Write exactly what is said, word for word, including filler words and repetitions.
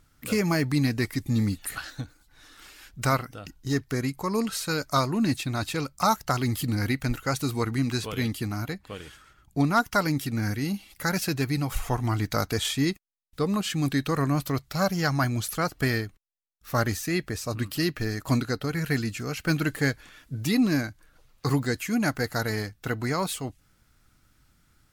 că da. e mai bine decât nimic. Dar da. e pericolul să aluneci în acel act al închinării, pentru că astăzi vorbim despre Corect. închinare, Corect. un act al închinării care să devină o formalitate. Și Domnul și Mântuitorul nostru tare i-a mai mustrat pe farisei, pe saduchei, pe conducătorii religioși, pentru că din rugăciunea pe care trebuiau să o